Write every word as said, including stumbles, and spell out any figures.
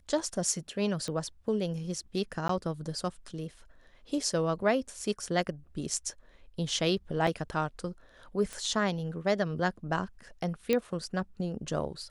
Just as Citrinus was pulling his beak out of the soft leaf, he saw a great six-legged beast, in shape like a turtle, with shining red and black back and fearful snapping jaws.